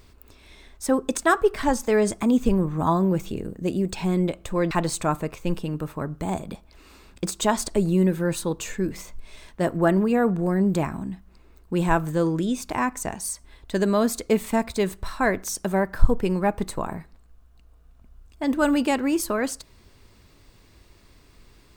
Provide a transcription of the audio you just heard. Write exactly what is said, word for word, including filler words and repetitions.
So it's not because there is anything wrong with you that you tend toward catastrophic thinking before bed. It's just a universal truth that when we are worn down, we have the least access to the most effective parts of our coping repertoire. And when we get resourced,